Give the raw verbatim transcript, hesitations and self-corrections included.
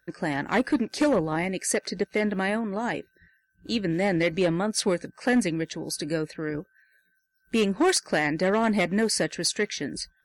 clan. I couldn't kill a lion except to defend my own life. Even then, there'd be a month's worth of cleansing rituals to go through. Being Horse Clan, Daron had no such restrictions.